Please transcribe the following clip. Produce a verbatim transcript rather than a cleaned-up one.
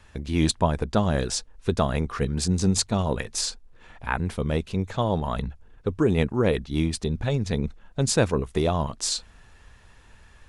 used by the dyers for dyeing crimsons and scarlets, and for making carmine, a brilliant red used in painting and several of the arts.